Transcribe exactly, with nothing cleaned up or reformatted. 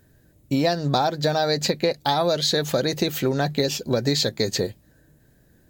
Ian બાર જણાવે છે કે આ વર્ષે ફરીથી ફ્લૂના કેસ વધી શકે છે.